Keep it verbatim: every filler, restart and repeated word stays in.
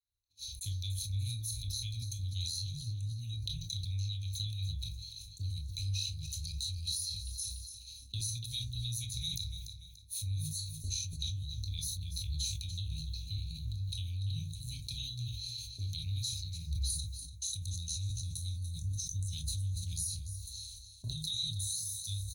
Когда информация подходила к оргазму, у него не только дрожали коленки, но и бешено колотилось сердце. Если дверь была закрыта, Франц очень долго рассматривал шпинель и дневник в витрине, набираясь храбрости, чтобы нажать на дверную ручку и войти в магазин. Внутри он